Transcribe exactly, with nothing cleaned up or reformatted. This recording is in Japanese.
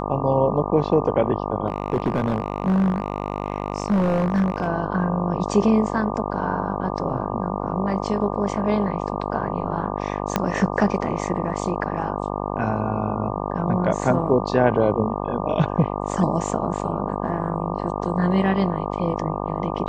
あの残しようとかできたら素敵だな。うん、そうなんかあの一元さんとか、あとはなんかあんまり中国語喋れない人とかにはすごいふっかけたりするらしいから。ああ、なんか観光地あるあるみたいな。そうそうそう、だからちょっと舐められない程度にはできる